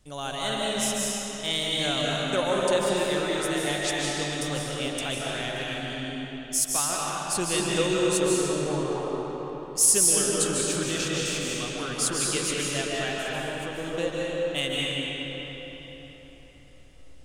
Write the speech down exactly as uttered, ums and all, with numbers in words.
a lot of enemies, and uh, there are definitely areas that actually go into like the anti-gravity spot, so then those are more similar to a traditional shoot 'em up, where it sort of gets rid of that platform for a little bit, and